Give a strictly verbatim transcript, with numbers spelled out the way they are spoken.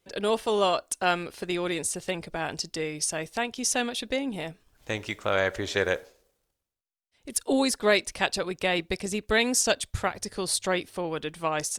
An awful lot um, for the audience to think about and to do. So thank you so much for being here. Thank you, Chloe. I appreciate it. It's always great to catch up with Gabe because he brings such practical, straightforward advice